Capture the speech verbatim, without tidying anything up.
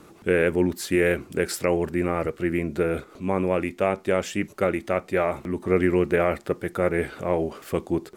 evoluție extraordinară privind manualitatea și calitatea lucrărilor de artă pe care au făcut.